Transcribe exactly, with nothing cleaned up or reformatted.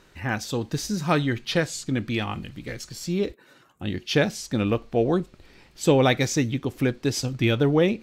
It has. So this is how your chest is going to be on. If you guys can see it on your chest, it's going to look forward. So like I said, you could flip this the other way